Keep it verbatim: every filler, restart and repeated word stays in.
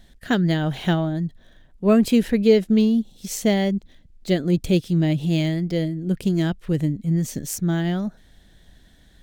"Come now, Helen, won't you forgive me?" he said, gently taking my hand and looking up with an innocent smile.